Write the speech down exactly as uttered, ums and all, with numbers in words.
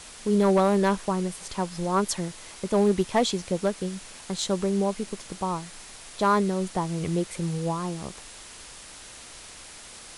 We know well enough why Missus Travels wants her. It's only because she's good-looking, and she'll bring more people to the bar. John knows that, and it makes him wild.